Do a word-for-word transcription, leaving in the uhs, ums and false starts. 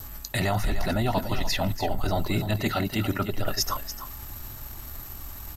Elle est en fait la meilleure projection pour représenter l'intégralité du globe terrestre.